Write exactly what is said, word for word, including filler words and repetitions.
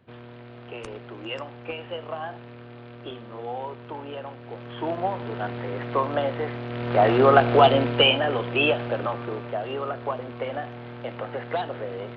que tuvieron que cerrar y no tuvieron consumo durante estos meses que ha habido la cuarentena, los días, perdón, que, que ha habido la cuarentena. Entonces, claro, se,